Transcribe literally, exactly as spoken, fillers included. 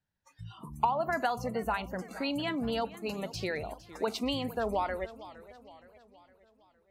All of our belts are designed from premium neoprene material, which means they're water resistant.